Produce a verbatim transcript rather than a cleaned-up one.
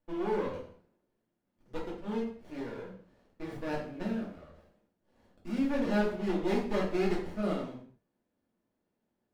the world. But the point here is that now, even as we await that day to come,